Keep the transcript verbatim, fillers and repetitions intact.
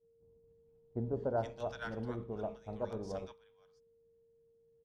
Hindutva Rashtra നിർമ്മിതിക്കുള്ള Sangh Parivar